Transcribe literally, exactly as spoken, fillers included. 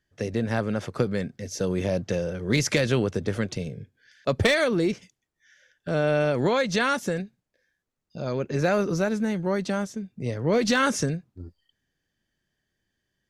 They didn't have enough equipment, and so we had to reschedule with a different team. Apparently, uh, Roy Johnson, uh, what is that? Was that his name? Roy Johnson? Yeah, Roy Johnson